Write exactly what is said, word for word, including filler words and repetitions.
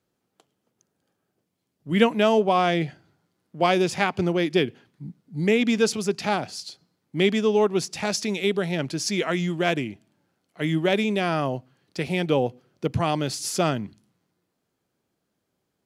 We don't know why, why this happened the way it did. Maybe this was a test. Maybe the Lord was testing Abraham to see, are you ready? Are you ready now to handle the promised son?